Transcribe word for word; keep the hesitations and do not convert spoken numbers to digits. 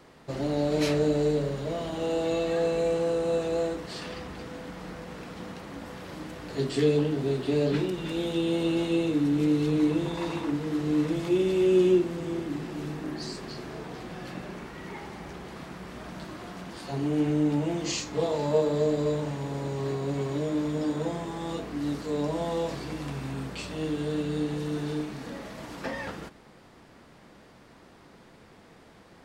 Gel ve gerist خاموش باد نگاهی که